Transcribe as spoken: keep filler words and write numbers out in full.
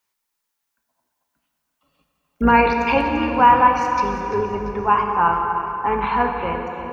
Mae'r teulu welais ti blwyddyn diwethaf yn hyfryd.